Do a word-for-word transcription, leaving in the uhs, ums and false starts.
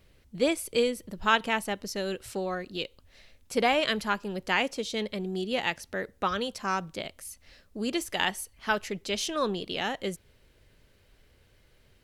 This is the podcast episode for you. Today, I'm talking with dietitian and media expert Bonnie Taub Dix. We discuss how traditional media is